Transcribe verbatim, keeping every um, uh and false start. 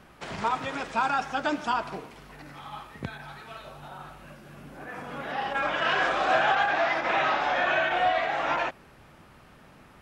मामले में सारा सदन साथ हो।